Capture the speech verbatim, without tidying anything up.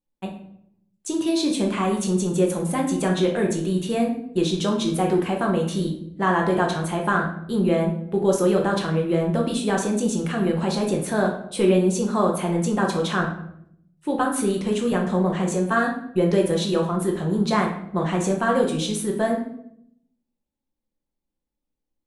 今天是全台疫情警戒从三级降至二级第一天，也是中职再度开放媒体、啦啦队到场采访、应援。不过，所有到场人员都必须要先进行抗原快筛检测，确认阴性后才能进到球场。富邦慈诣推出洋投猛汉先发，原队则是由黄子鹏应战，猛汉先发六局失四分。